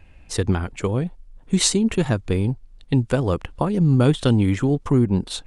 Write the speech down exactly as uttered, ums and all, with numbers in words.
said Mountjoy, who seemed to have been enveloped by a most unusual prudence.